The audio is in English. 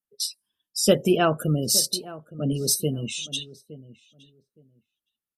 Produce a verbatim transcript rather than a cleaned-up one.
said the alchemist when he was finished.